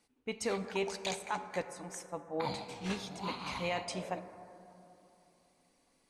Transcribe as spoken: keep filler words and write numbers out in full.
Bitte umgeht das Abkürzungsverbot nicht mit kreativer